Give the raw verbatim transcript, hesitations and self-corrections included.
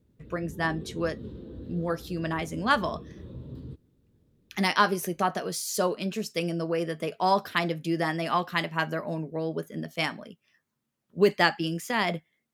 brings them to a more humanizing level. And I obviously thought that was so interesting in the way that they all kind of do that, and they all kind of have their own role within the family. With that being said,